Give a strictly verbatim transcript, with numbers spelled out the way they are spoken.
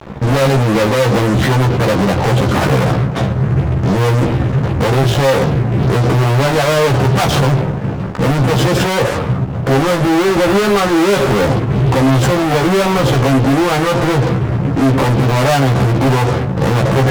igual en igualdad de condiciones para que las cosas sucedan. Bien, por eso el tribunal ha dado este paso en un proceso que no es ni de un gobierno ni de otro. Comenzó un gobierno, se continúan otros y continuarán en el futuro en las próximas.